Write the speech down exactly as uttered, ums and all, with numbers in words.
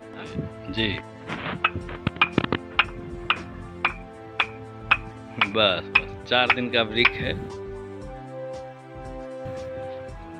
जी बस बस चार दिन का ब्रेक है।